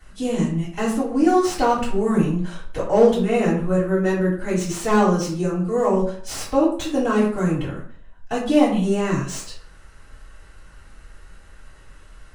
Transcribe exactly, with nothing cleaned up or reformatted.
Again, as the wheel stopped whirring, the old man who had remembered Crazy Sal as a young girl spoke to the knife grinder. Again he asked,